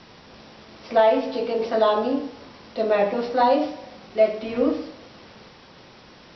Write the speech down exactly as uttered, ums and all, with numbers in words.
sliced chicken salami, tomato slice, lettuce,